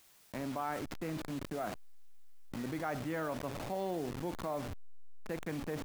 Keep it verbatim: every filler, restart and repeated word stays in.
and by extension to us. And the big idea of the whole book of Second Thessalonians